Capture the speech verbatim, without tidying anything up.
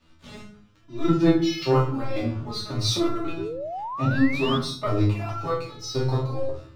Ludwig Trotmé was conservative and influenced by the Catholic encyclical